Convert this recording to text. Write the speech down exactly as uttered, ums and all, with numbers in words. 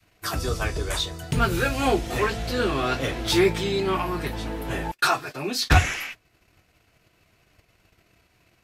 活用されてるらしいよね。まあでもこれっていうのは樹液なわけでしょ。ええ、カブトムシか。